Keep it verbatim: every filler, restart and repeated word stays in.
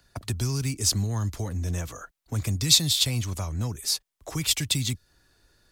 Adaptability is more important than ever. When conditions change without notice, quick strategic